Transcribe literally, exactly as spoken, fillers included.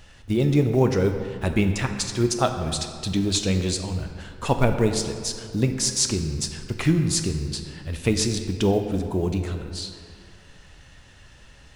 The Indian wardrobe had been taxed to its utmost to do the stranger's honour. Copper bracelets, lynx skins, raccoon skins, and faces bedaubed with gaudy colours.